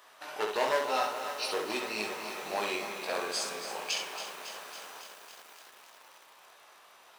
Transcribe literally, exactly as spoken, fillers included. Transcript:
od onoga što vidim mojim telesnim očima.